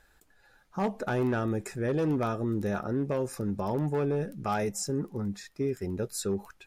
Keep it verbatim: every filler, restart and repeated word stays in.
Haupteinnahmequellen waren der Anbau von Baumwolle, Weizen und die Rinderzucht.